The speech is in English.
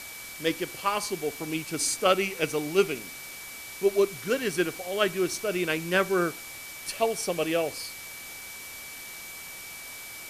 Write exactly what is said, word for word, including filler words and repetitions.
make it possible for me to study as a living. But what good is it if all I do is study and I never tell somebody else?